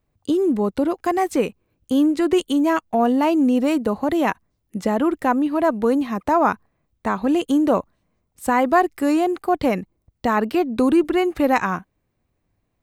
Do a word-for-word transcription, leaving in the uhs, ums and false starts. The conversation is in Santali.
ᱤᱧ ᱵᱚᱛᱚᱨᱚᱜ ᱠᱟᱱᱟ ᱡᱮ ᱤᱧ ᱡᱩᱫᱤ ᱤᱧᱟᱹᱜ ᱚᱱᱞᱟᱭᱤᱱ ᱱᱤᱨᱟᱹᱭ ᱫᱚᱦᱚ ᱨᱮᱭᱟᱜ ᱡᱟᱹᱨᱩᱲ ᱠᱟᱹᱢᱤᱦᱚᱨᱟ ᱵᱟᱹᱧ ᱦᱟᱛᱟᱣᱟ, ᱛᱟᱦᱚᱞᱮ ᱤᱧ ᱫᱚ ᱥᱟᱭᱵᱟᱨ ᱠᱟᱹᱭᱟᱱ ᱠᱚ ᱴᱷᱮᱱ ᱴᱟᱨᱜᱮᱴ ᱫᱩᱨᱤᱵ ᱨᱮᱧ ᱯᱷᱮᱨᱟᱜᱼᱟ ᱾